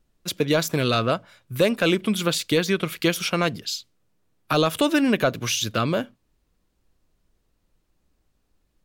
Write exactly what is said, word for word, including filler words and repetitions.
παιδιά στην Ελλάδα δεν καλύπτουν τις βασικές διατροφικές τους ανάγκες. Αλλά αυτό δεν είναι κάτι που συζητάμε.